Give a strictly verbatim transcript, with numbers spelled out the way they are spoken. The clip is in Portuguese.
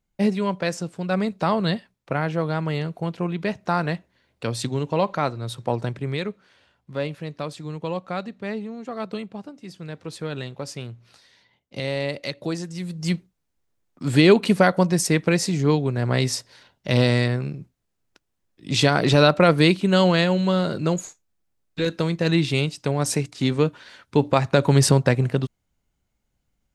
Perde uma peça fundamental, né? Pra jogar amanhã contra o Libertad, né? Que é o segundo colocado, né? O São Paulo tá em primeiro, vai enfrentar o segundo colocado e perde um jogador importantíssimo, né? Pro seu elenco, assim. É, é coisa de, de ver o que vai acontecer pra esse jogo, né? Mas é, já, já dá pra ver que não é uma, não foi tão inteligente, tão assertiva por parte da comissão técnica do